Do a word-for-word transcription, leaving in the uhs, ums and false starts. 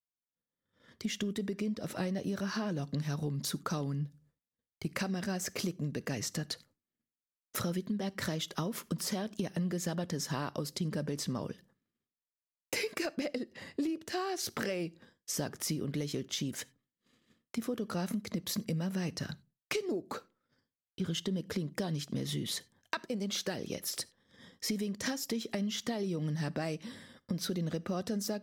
Die Stute beginnt auf einer ihrer Haarlocken herumzukauen. Die Kameras klicken begeistert. Frau Wittenberg kreischt auf und zerrt ihr angesabbertes Haar aus Tinkerbells Maul. »Tinkerbell liebt Haarspray«, sagt sie und lächelt schief. Die Fotografen knipsen immer weiter. »Genug!« Ihre Stimme klingt gar nicht mehr süß. »Ab in den Stall jetzt!« Sie winkt hastig einen Stalljungen herbei und zu den Reportern sagt